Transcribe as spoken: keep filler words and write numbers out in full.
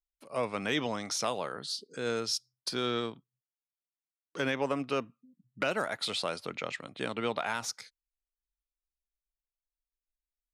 of enabling sellers is to enable them to better exercise their judgment, you know, to be able to ask